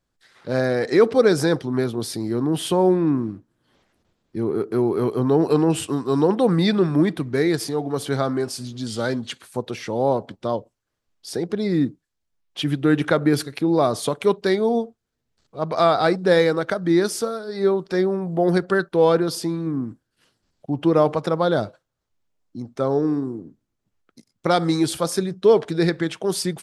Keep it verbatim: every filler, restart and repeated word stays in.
É, eu, por exemplo, mesmo assim, eu não sou um. Eu, eu, eu, eu não, eu não, eu não domino muito bem, assim, algumas ferramentas de design, tipo Photoshop e tal. Sempre tive dor de cabeça com aquilo lá. Só que eu tenho a, a, a ideia na cabeça e eu tenho um bom repertório, assim, cultural para trabalhar. Então, para mim, isso facilitou, porque de repente eu consigo